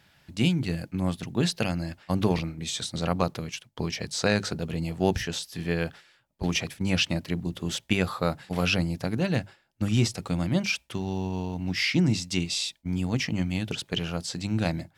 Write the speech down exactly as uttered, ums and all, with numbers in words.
деньги, но, с другой стороны, он должен, естественно, зарабатывать, чтобы получать секс, одобрение в обществе, получать внешние атрибуты успеха, уважения и так далее. Но есть такой момент, что мужчины здесь не очень умеют распоряжаться деньгами.